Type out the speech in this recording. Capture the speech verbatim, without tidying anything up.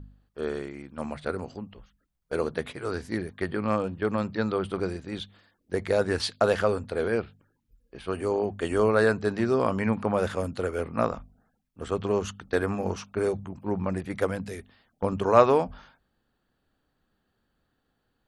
eh, y nos marcharemos juntos. Pero lo que te quiero decir es que yo no, yo no entiendo esto que decís de que ha, des, ha dejado entrever. Eso yo, que yo lo haya entendido, a mí nunca me ha dejado entrever nada. Nosotros tenemos, creo que un club magníficamente controlado.